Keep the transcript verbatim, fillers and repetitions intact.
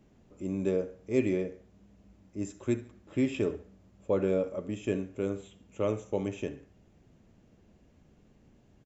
in the area is crucial for the ambition trans- transformation.